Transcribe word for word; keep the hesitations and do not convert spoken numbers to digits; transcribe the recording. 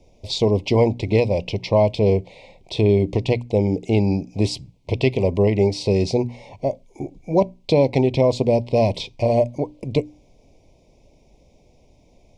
sort of joined together to try to to protect them in this particular breeding season. Uh, what uh, can you tell us about that? Uh,